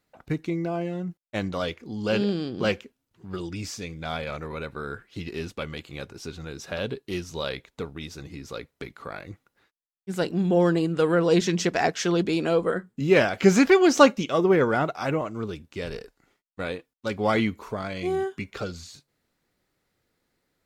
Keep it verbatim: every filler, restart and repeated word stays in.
picking Nyan and like let mm. like releasing Nyan or whatever he is by making a decision in his head is like the reason he's like big crying. He's like mourning the relationship actually being over. Yeah, because if it was like the other way around, I don't really get it. Right? Like, why are you crying? Yeah. Because